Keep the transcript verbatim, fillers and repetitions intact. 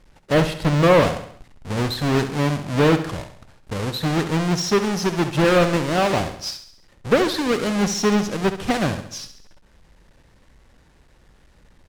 Eshtemoa, those who were in Yokel, those who were in the cities of the Jerahmeelites, those who were in the cities of the Kenites,